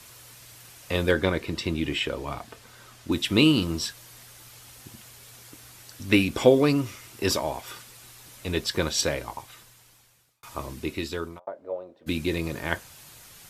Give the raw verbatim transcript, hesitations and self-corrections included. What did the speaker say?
and they're going to continue to show up, which means the polling is off, and it's going to stay off um, because they're not going to be getting an act